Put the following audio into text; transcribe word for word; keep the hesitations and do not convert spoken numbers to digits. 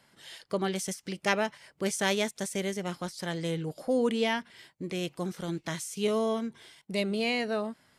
Como les explicaba, pues hay hasta seres de bajo astral de lujuria, de confrontación, de miedo.